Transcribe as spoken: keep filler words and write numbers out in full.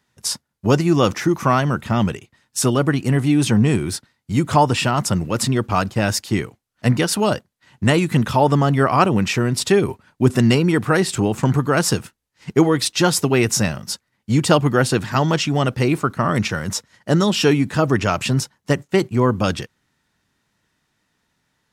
Whether you love true crime or comedy, celebrity interviews or news, you call the shots on what's in your podcast queue. And guess what? Now you can call them on your auto insurance too with the Name Your Price tool from Progressive. It works just the way it sounds. You tell Progressive how much you want to pay for car insurance, and they'll show you coverage options that fit your budget.